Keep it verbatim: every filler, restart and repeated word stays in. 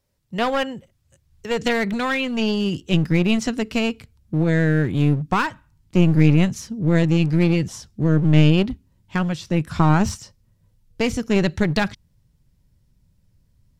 No one, that they're ignoring the ingredients of the cake, where you bought the ingredients, where the ingredients were made, how much they cost, basically the production.